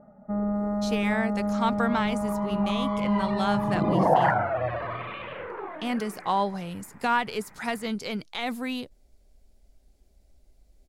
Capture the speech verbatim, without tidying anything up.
Share the compromises we make and the love that we feel. And as always, God is present in every